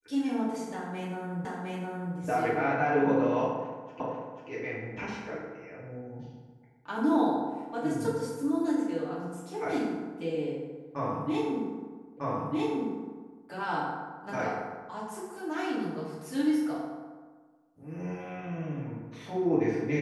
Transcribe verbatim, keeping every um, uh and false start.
つけ麺は私ダメなん、ダメなんですダメ。ああ、よ。なるほど。つけ麺、確かにね、うん、あの、私ちょっうん、と質問なんですけど、あの、つけはい。麺って、あ麺、あ、麺が、なんか、はい。熱くないのが普通ですか？うーん、そうですね。